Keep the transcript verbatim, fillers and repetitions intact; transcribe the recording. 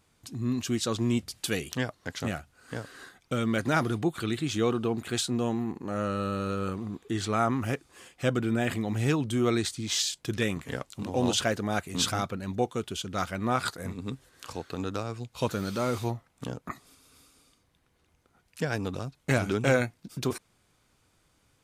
zoiets als niet twee. Ja, exact. Ja. Ja. Uh, met name de boekreligies, Jodendom, Christendom, uh, Islam, he, hebben de neiging om heel dualistisch te denken. Ja, om onderscheid te maken in mm-hmm. schapen en bokken, tussen dag en nacht. En mm-hmm. God en de duivel. God en de duivel. Ja, ja inderdaad. Ja, uh,